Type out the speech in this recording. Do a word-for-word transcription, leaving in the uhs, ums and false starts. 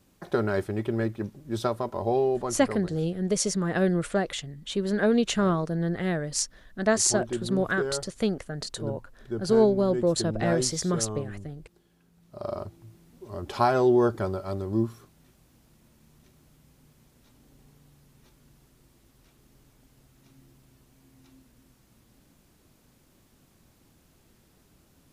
knife and you can make yourself up a whole bunch Secondly, of and this is my own reflection, she was an only child and an heiress, and as such was more apt there, to think than to talk, the, the as all well-brought-up nice, heiresses must um, be, I think. Uh, uh, tile work on the, on the roof.